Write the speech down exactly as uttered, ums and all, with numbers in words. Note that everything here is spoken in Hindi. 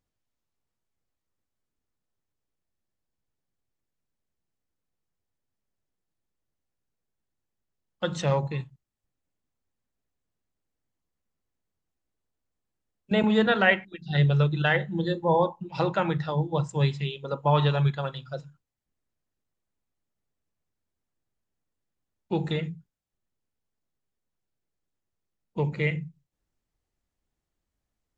अच्छा, ओके। नहीं, मुझे ना लाइट मीठा है, मतलब कि लाइट, मुझे बहुत हल्का मीठा हो बस वही चाहिए, मतलब बहुत ज्यादा मीठा मैं नहीं खाता। ओके। ओके।